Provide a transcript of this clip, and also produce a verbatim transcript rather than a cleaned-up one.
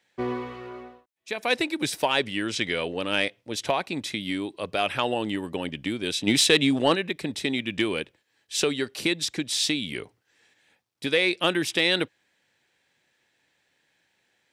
Jeff, I think it was five years ago when I was talking to you about how long you were going to do this, and you said you wanted to continue to do it so your kids could see you. Do they understand?